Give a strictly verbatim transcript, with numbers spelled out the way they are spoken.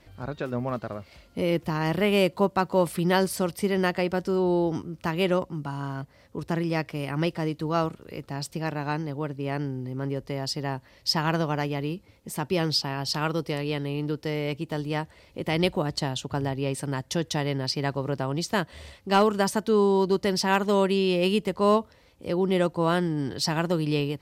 Arratsaldeon, bona tarda. Eta errege kopako final zortzirenak aipatu ta gero, ba, urtarrilak hamaika ditu gaur, eta Astigarragan eguerdian eman diote hasiera Sagardo garaiari, Zapian Sagardoteagian egin dute ekitaldia, eta Eneko Atxa sukaldaria izan da txotxaren hasierako protagonista. Gaur dastatu duten Sagardo hori egiteko, egunerokoan sagardogile